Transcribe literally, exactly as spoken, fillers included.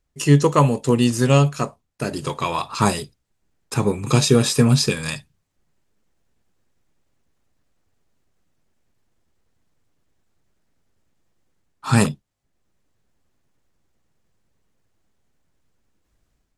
休とかも取りづらかったりとかは、はい。多分昔はしてましたよね。はい。